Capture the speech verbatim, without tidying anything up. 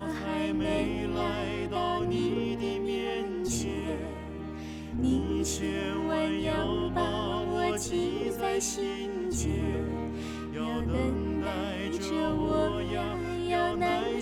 还没来到你的面前，你千万要把我记在心间，要等待着我呀，要耐